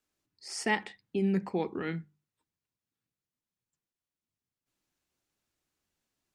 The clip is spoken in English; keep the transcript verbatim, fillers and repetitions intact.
Sat in the courtroom.